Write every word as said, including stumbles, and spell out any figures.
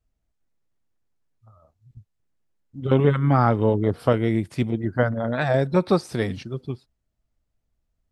Dove lui è mago che fa che, che tipo difende. Eh, Dottor Strange, Dottor